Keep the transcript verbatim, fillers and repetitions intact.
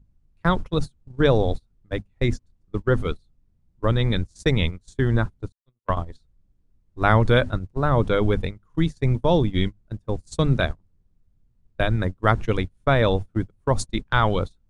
Countless rills make haste to the rivers, running and singing soon after sunrise, louder and louder with increasing volume until sundown. Then they gradually fail through the frosty hours